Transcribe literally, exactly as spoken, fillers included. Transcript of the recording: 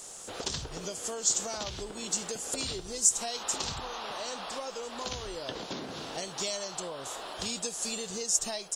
In the first round, Luigi defeated his tag team partner and brother Mario. And Ganondorf, he defeated his tag